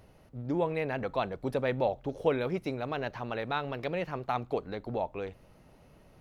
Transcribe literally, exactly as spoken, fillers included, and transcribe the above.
ด้วงเนี่ยนะเดี๋ยวก่อนเดี๋ยวกูจะไปบอกทุกคนแล้วที่จริงแล้วมันทำอะไรบ้างมันก็ไม่ได้ทำตามกฎเลยกูบอกเลย